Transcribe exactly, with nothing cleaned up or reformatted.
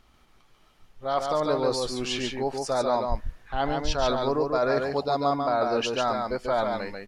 رفتم لباس فروشی، گفت سلام، همین شلوار رو برای خودمم برداشتم، بفرمایید.